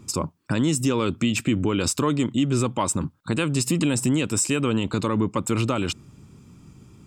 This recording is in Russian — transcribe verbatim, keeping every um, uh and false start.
Они сделают пи эйч пи более строгим и безопасным. Хотя в действительности нет исследований, которые бы подтверждали, что